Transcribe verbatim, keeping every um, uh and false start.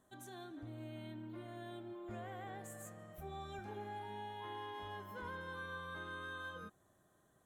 Dominion rests forever.